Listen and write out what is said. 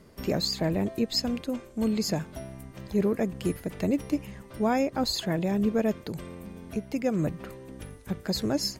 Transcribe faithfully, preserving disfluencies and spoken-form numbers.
itti Awustiraaliyaan ibsamtu mul'isa. Yeroo dhaggeeffattanitti waa'ee Awustiraaliyaa ni barattu, itti gammaddu. Akkasumas